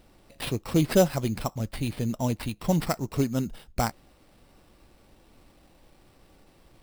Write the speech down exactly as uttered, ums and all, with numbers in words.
Ex-recruiter, having cut my teeth in I T contract recruitment, back